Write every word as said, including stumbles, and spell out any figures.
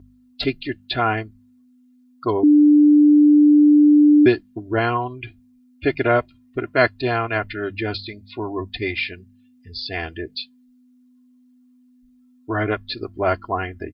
take your time, go a bit round, pick it up, put it back down after adjusting for rotation, and sand it right up to the black line that